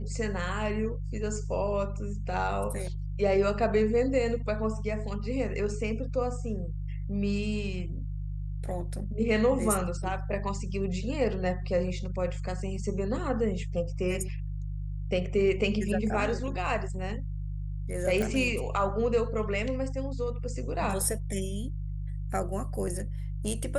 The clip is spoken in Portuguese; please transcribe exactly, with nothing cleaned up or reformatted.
de cenário, fiz as fotos e tal. Sei. E aí eu acabei vendendo para conseguir a fonte de renda. Eu sempre tô assim, me, Pronto. me Desse renovando, sabe? Para conseguir o dinheiro, né? Porque a gente não pode ficar sem receber nada, a gente tem que ter, Ex- tem que ter, tem que vir de vários Exatamente. lugares, né? Daí se Exatamente. algum deu problema, mas tem uns outros para segurar. Você tem alguma coisa. E, tipo